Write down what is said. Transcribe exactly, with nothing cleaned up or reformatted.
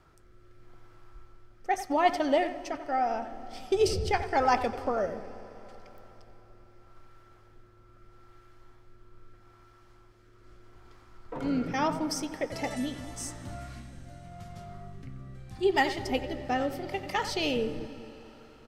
Press Y to learn chakra. Use chakra like a pro. Mm, powerful secret techniques. You managed to take the bow from Kakashi.